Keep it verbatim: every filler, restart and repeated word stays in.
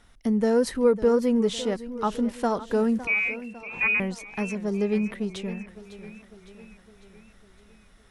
And those who were building the ship often felt going through as of a living creature.